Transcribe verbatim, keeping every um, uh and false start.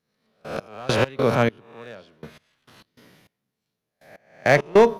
রাজবাড়ি কোথায় পরে আসবো। এক লোক